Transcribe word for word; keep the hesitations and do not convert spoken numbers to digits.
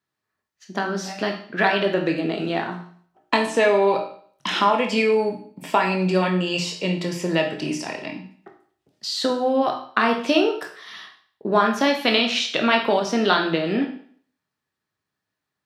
So that was like right at the beginning, yeah. And so, how did you find your niche into celebrity styling? So, I think once I finished my course in London,